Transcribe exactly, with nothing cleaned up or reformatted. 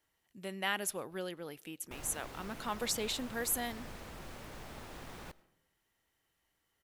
then that is what really, really feeds me. So I'm a conversation person.